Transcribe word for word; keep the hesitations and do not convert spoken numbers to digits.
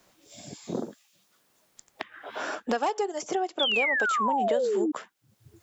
давай диагностировать проблему почему не идет звук